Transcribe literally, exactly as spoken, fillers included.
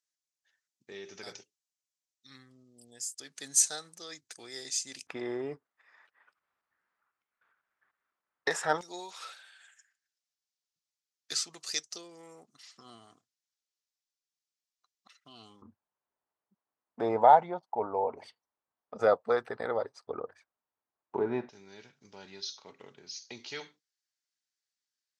Eh, te toca a Ah, ti. mm, estoy pensando y te voy a decir que es algo, es un objeto, mm, mm, de varios colores. O sea, puede tener varios colores. Puede tener varios colores. ¿En qué?